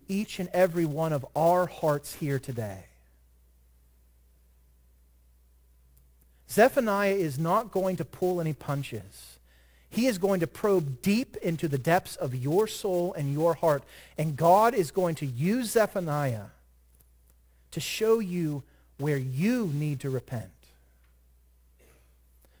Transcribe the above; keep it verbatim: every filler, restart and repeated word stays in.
each and every one of our hearts here today. Zephaniah is not going to pull any punches. He is going to probe deep into the depths of your soul and your heart. And God is going to use Zephaniah to show you where you need to repent.